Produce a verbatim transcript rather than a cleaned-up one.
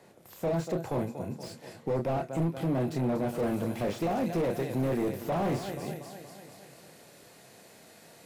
First appointments were about implementing the referendum pledge. The idea that merely advisory